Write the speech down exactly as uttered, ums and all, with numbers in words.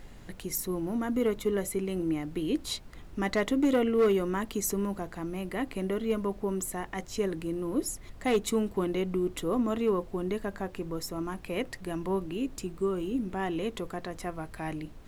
Kisumu mabiro chulo siling mia abich. Matatu biro luwo yo ma Kisumu Kakamega kendo riembo kuom saa achiel gi nus ka ichung' kuonde duto moriwo kuonde kaka Kiboswa Market, Gambogi, Tigoi, Mbale to kata Chavakali.